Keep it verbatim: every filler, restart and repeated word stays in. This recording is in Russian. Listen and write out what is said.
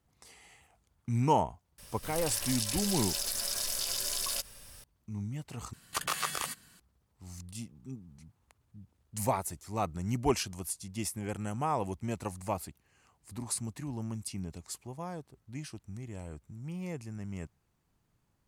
Но, пока я стою, думаю, ну, метрах в двадцать, ладно, не больше двадцати, десять, наверное, мало, вот метров двадцать. Вдруг смотрю, ламантины так всплывают, дышат, ныряют, медленно-медленно.